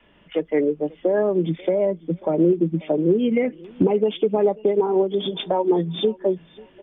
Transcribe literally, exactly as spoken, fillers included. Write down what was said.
fraternização, de festas com amigos e família, mas acho que vale a pena hoje a gente dar umas dicas